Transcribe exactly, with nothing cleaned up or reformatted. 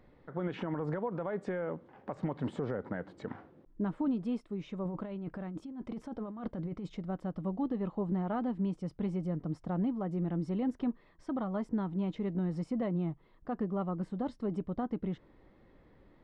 Как мы начнем разговор, давайте посмотрим сюжет на эту тему. На фоне действующего в Украине карантина тридцатого марта две тысячи двадцатого года Верховная Рада вместе с президентом страны Владимиром Зеленским собралась на внеочередное заседание. Как и глава государства, депутаты пришли...